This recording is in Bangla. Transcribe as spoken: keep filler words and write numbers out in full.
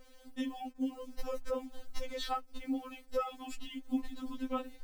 এবং পুনরুদ্ধার থেকে সাতটি মৌলিক গোষ্ঠী গঠিত হতে পারে।